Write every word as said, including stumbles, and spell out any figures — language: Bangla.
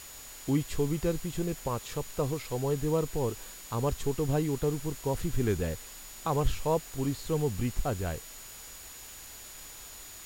ওই ছবিটার পিছনে পাঁচ সপ্তাহ সময় দেওয়ার পর আমার ছোট ভাই ওটার উপর কফি ফেলে দেয়। আমার সব পরিশ্রমও বৃথা যায়।